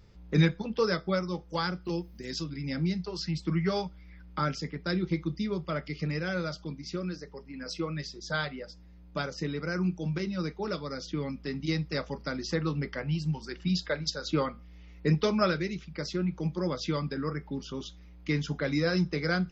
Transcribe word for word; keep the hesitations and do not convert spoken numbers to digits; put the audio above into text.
En el punto de acuerdo cuarto de esos lineamientos se instruyó al secretario ejecutivo para que generara las condiciones de coordinación necesarias para celebrar un convenio de colaboración tendiente a fortalecer los mecanismos de fiscalización en torno a la verificación y comprobación de los recursos que en su calidad de integrante